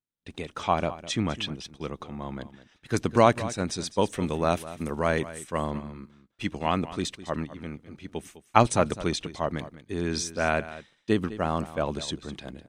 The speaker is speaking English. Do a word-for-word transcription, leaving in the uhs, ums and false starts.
to get caught up too much in this political moment, because the broad consensus, both from the left, from the right, from people who are on the police department, even people outside the police department, is that David Brown failed as superintendent.